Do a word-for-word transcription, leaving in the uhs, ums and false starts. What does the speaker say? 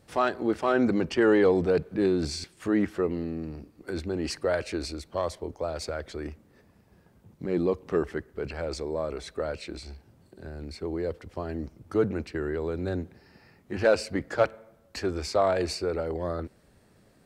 Find, we find the material that is free from as many scratches as possible. Glass actually may look perfect, but has a lot of scratches. And so we have to find good material, and then it has to be cut to the size that I want.